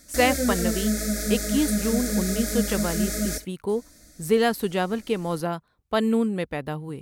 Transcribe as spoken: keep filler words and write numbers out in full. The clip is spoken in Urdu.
سیف پنوی اکیس جون انیس سو چوالیس عیسوی کو ضلع سجاول کے موضع پنون میں پیدا ہوئے۔